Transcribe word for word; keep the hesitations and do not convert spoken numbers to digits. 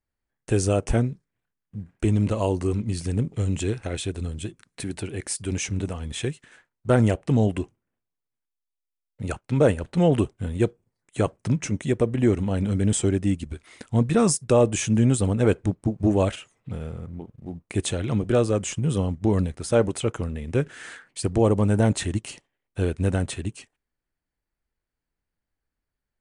De zaten benim de aldığım izlenim önce, her şeyden önce Twitter X dönüşümde de aynı şey. Ben yaptım oldu. Yaptım ben yaptım oldu. Yani yap, yaptım çünkü yapabiliyorum aynı Ömer'in söylediği gibi. Ama biraz daha düşündüğünüz zaman evet bu, bu, bu var. Ee, bu, bu geçerli ama biraz daha düşündüğünüz zaman bu örnekte Cybertruck örneğinde işte bu araba neden çelik? Evet neden çelik?